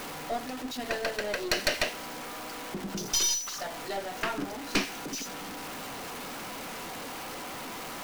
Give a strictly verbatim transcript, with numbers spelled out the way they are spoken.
otra cucharada de harina. La, la bajamos.